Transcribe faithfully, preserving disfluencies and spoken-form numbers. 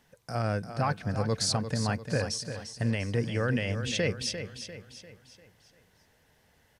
a document that looks something like this and named it Your Name Shapes.